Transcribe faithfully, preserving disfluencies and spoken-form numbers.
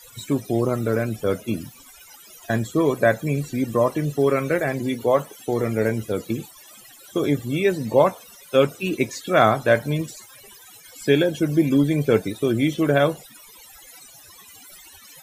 is to four hundred thirty. And so that means we brought in four hundred and we got four hundred thirty. So if he has got thirty extra, that means seller should be losing thirty. So he should have